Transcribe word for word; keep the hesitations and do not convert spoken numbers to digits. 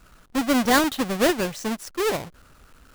We've been down to the river since school."